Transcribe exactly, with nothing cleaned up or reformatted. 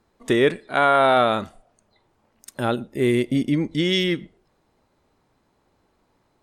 ter a... a e, e, e